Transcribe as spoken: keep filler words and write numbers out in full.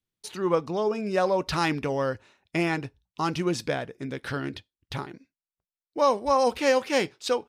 through a glowing yellow time door and onto his bed in the current time. Whoa, whoa, okay, okay. So